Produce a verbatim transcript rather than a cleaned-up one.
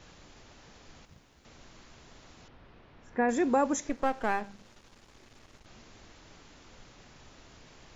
Скажи бабушке пока.